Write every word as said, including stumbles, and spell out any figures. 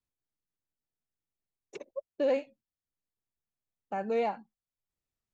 对，答对啊。